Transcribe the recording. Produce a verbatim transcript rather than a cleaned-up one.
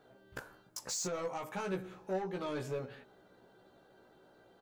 So I've kind of organised them